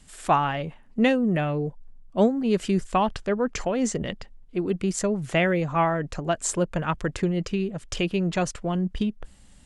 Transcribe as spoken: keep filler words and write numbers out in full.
Fie, no, no. Only if you thought there were toys in it, it would be so very hard to let slip an opportunity of taking just one peep.